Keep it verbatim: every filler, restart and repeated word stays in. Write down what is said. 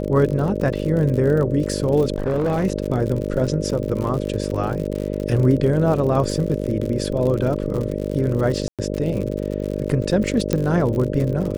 Were it not that here and there a weak soul is paralyzed by the presence of the monstrous lie, and we dare not allow sympathy to be swallowed up or even righteous disdain, a contemptuous denial would be enough.